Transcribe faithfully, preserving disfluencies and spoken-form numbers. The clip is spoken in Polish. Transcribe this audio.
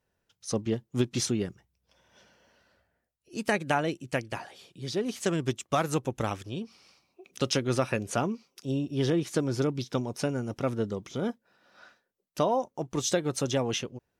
sobie wypisujemy. I tak dalej, i tak dalej. Jeżeli chcemy być bardzo poprawni, do czego zachęcam, i jeżeli chcemy zrobić tą ocenę naprawdę dobrze, to oprócz tego, co działo się u